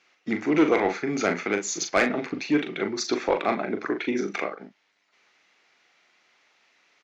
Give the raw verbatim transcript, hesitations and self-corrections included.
Ihm wurde daraufhin sein verletztes Bein amputiert und er musste fortan eine Prothese tragen.